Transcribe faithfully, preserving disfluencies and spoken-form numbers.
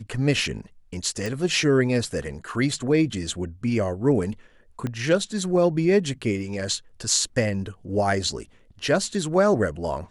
The Commission, instead of assuring us that increased wages would be our ruin, could just as well be educating us to spend wisely. Just as well, Reblong.